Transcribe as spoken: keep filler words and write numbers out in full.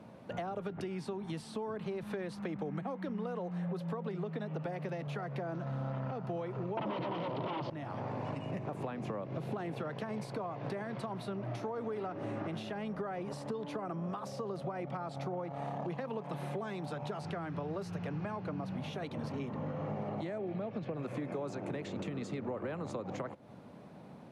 Out of a diesel. You saw it here first, people. Malcolm Little was probably looking at the back of that truck going, oh boy, what am I going to have now? A flamethrower. A flamethrower. Kane Scott, Darren Thompson, Troy Wheeler and Shane Gray still trying to muscle his way past Troy. We have a look, the flames are just going ballistic and Malcolm must be shaking his head. Yeah, well, Malcolm's one of the few guys that can actually turn his head right round inside the truck.